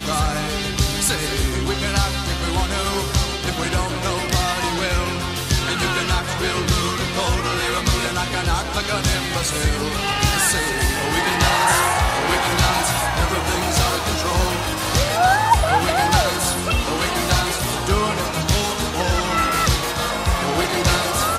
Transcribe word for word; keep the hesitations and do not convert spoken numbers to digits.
Say we can act if we want to, if we don't, nobody will. And you can act real rude and totally removed, and I can act like an imbecile. Say we can dance, we can dance, everything's out of control. We can dance, we can dance, doing it from pole to pole. We can dance.